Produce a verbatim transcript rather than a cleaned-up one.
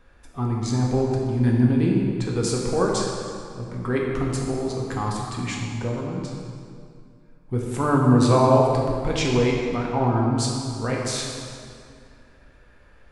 unexampled unanimity to the support of the great principles of constitutional government, with firm resolve to perpetuate by arms rights